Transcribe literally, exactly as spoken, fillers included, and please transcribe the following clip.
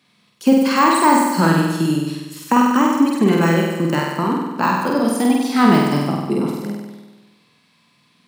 که ترس از تاریکی فقط میتونه برای کودکان و افراد با سن کم اتفاق بیفته.